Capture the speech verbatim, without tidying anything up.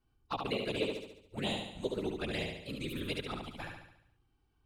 अपने करियर उन्हें मुक्त रूप कन्नै हिंदी फिल्में च कम्म कीता है।